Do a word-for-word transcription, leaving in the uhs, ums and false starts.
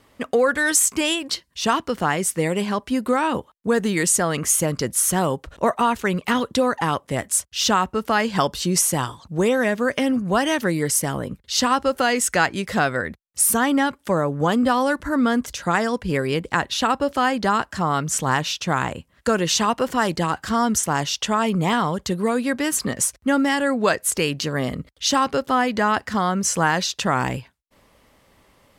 Orders stage? Shopify's there to help you grow. Whether you're selling scented soap or offering outdoor outfits, Shopify helps you sell. Wherever and whatever you're selling, Shopify's got you covered. Sign up for a one dollar per month trial period at shopify.com slash try. Go to shopify.com slash try now to grow your business, no matter what stage you're in. Shopify.com slash try.